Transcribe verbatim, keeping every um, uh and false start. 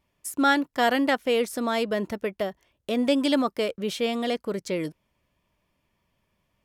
Usman current അഫയേഴ്സുമായി ബന്ധപ്പെട്ട് എന്തെങ്കിലുമൊക്കെ വിഷയങ്ങളെക്കുറിച്ചെഴു